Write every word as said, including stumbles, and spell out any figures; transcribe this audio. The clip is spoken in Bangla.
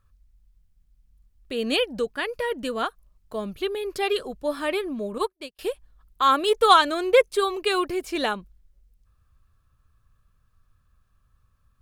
পেনের দোকানটার দেওয়া কম্প্লিমেন্টারি উপহারের মোড়ক দেখে আমি তো আনন্দে চমকে উঠেছিলাম।